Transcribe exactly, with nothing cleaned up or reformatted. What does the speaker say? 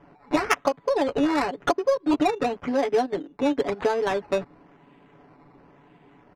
Yeah, got people, yeah, got people, they don't enjoy, they want to, they want to enjoy life, eh?